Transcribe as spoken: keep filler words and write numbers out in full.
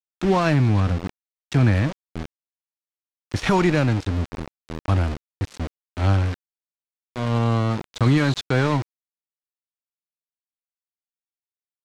뚜아에무아라고 전에 세월이라는 제목으로 관람했습니다. 아, 어, 정희환 씨가요.